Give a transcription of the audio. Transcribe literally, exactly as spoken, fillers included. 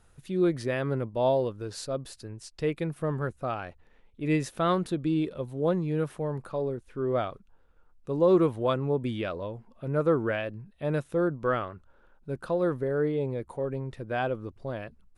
If you examine a ball of this substance taken from her thigh, it is found to be of one uniform color throughout. The load of one will be yellow, another red, and a third brown, the color varying according to that of the plant,